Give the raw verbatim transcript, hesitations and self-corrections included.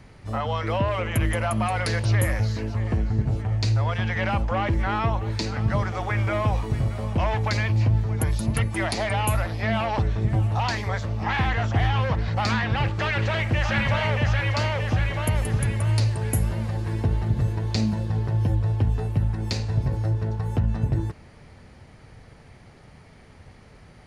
I want all of you to get up out of your chairs. I want you to get up right now and go to the window, open it, and stick your head out and yell, I'm as mad as hell, and I'm not going to take this anymore, this anymore.